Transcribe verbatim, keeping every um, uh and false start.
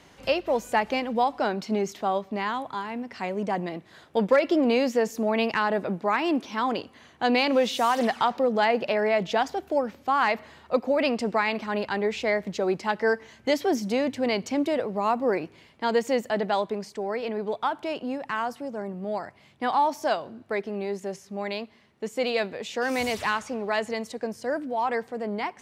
April second, welcome to News twelve Now. I'm Kylie Dedman. Well, breaking news this morning out of Bryan County. A man was shot in the upper leg area just before five, according to Bryan County Undersheriff Joey Tucker. This was due to an attempted robbery. Now, this is a developing story, and we will update you as we learn more. Now, also breaking news this morning, the city of Sherman is asking residents to conserve water for the next